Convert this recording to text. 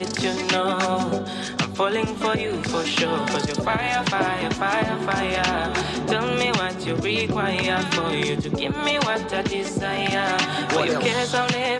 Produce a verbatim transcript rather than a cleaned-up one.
You know, I'm falling for you for sure. Cause you're fire, fire, fire, fire. Tell me what you require for you to give me what I desire. What you care, so live.